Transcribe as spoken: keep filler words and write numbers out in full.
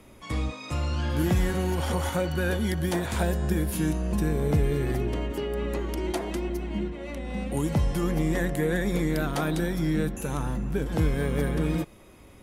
بيروحوا حبايبي حد في التاني، والدنيا جاية عليا تعبان.